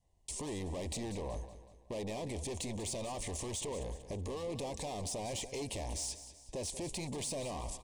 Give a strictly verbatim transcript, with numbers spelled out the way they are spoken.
Free right to your door. Right now, get fifteen percent off your first order at burrow dot com slash A C A S T. That's fifteen percent off